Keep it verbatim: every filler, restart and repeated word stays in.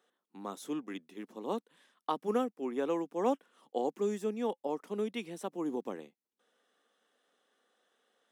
মাচুল বৃদ্ধিৰ ফলত আপোনাৰ পৰিয়ালৰ ওপৰত অপ্ৰয়োজনীয় অৰ্থনৈতিক হেঁচা পৰিব পাৰে।